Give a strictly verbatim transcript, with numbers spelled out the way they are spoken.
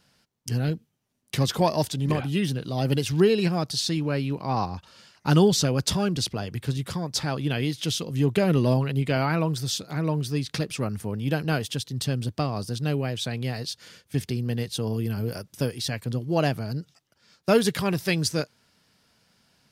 You know, because quite often you might yeah. be using it live and it's really hard to see where you are. And also a time display, because you can't tell, you know, it's just sort of, you're going along and you go, how long's this, how long's these clips run for? And you don't know. It's just in terms of bars. There's no way of saying, yeah, it's fifteen minutes or, you know, thirty seconds or whatever. And those are kind of things that